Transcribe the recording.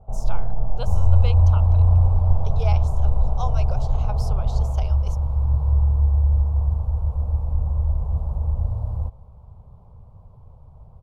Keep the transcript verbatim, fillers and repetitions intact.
start. This is the big topic. Yes. Oh my gosh, I have so much to say on this.